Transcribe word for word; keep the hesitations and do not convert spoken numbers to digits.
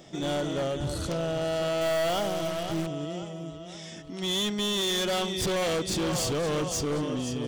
نلال خندی میمیرم تا چشاتو میبینم